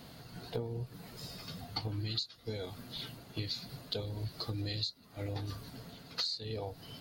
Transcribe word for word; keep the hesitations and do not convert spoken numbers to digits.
Thou comest well, if thou comest alone. Say of